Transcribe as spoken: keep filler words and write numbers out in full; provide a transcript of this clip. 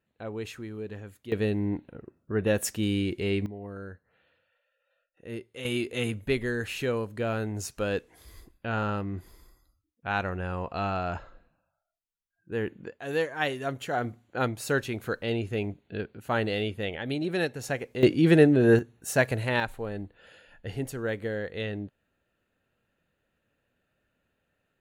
I wish we would have given Radetzky a more a a, a bigger show of guns, but um, I don't know. Uh, there, there. I I'm trying. I'm, I'm searching for anything, uh, find anything. I mean, even at the second, even in the second half when Hinteregger and